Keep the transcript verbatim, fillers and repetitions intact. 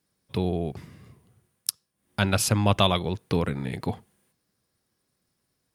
ns. Sen matalakulttuurin niinku